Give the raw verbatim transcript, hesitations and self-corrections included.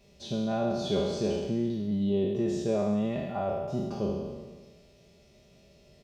national sur circuit lui est décerné à titre